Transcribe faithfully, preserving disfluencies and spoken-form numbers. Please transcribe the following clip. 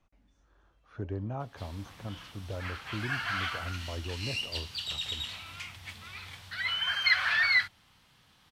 Für den Nahkampf kannst du deine Flinte mit einem Bajonett ausstatten.